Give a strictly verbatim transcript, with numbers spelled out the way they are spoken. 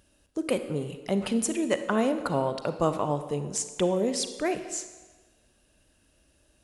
Look at me and consider that I am called, above all things, Doris Brace.